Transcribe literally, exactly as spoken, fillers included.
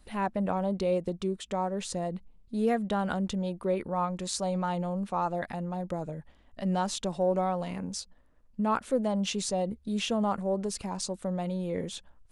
happened on a day the duke's daughter said, Ye have done unto me great wrong to slay mine own father and my brother, and thus to hold our lands. Not for then, she said, Ye shall not hold this castle for many years,